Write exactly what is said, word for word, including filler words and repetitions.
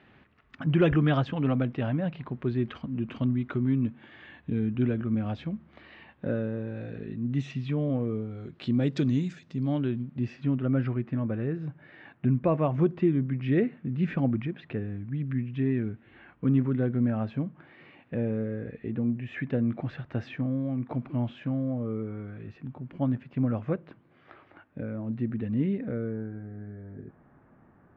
de l'agglomération de Lamballe-Terre-et-Mer, qui est composée de trente-huit communes euh, de l'agglomération. Euh, une décision euh, qui m'a étonné, effectivement, de, une décision de la majorité lambalaise, de ne pas avoir voté le budget, les différents budgets, parce qu'il y a huit budgets euh, au niveau de l'agglomération, euh, et donc suite à une concertation, une compréhension, euh, essayer de comprendre effectivement leur vote euh, en début d'année. Euh,